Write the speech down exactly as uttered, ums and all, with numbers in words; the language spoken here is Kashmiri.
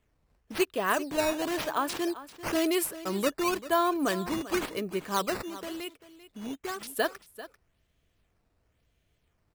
ز کیب ڈرائیورس آسن سٲنس امبتور تام منزل کس انتخابس متعلق ییتیاہ سخت۔